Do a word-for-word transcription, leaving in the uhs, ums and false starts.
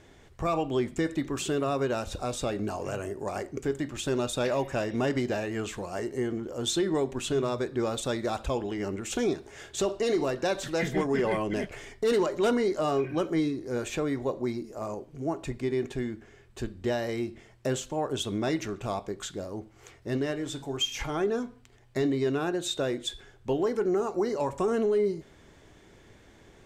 Probably fifty percent of it, I, I say, no, that ain't right. And fifty percent I say, okay, maybe that is right. And zero percent of it do I say, I totally understand. So anyway, that's that's where we are on that. Anyway, let me, uh, let me uh, show you what we uh, want to get into today as far as the major topics go. And that is, of course, China and the United States. Believe it or not, we are finally